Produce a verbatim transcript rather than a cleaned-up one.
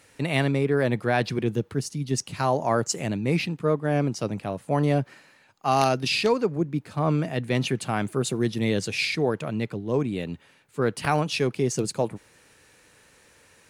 an animator and a graduate of the prestigious Cal Arts animation program in Southern California. Uh, the show that would become Adventure Time first originated as a short on Nickelodeon for a talent showcase that was called